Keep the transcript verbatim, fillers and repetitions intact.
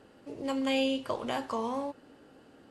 Năm nay cậu đã có